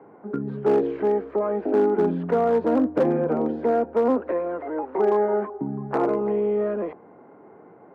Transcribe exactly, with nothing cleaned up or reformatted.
Space tree flying through the skies and petals settle everywhere. I don't need any